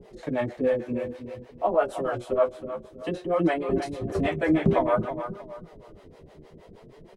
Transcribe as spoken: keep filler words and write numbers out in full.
connected, and all that sort of stuff. Just doing maintenance, same thing in car.